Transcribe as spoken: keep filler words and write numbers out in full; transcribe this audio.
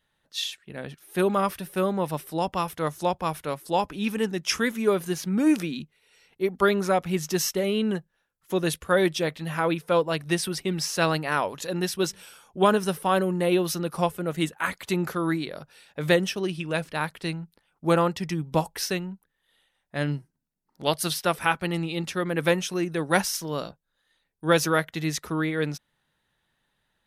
you know, film after film of a flop after a flop after a flop. Even in the trivia of this movie, it brings up his disdain for this project and how he felt like this was him selling out. And this was one of the final nails in the coffin of his acting career. Eventually, he left acting, went on to do boxing, and lots of stuff happened in the interim, and eventually The Wrestler resurrected his career. And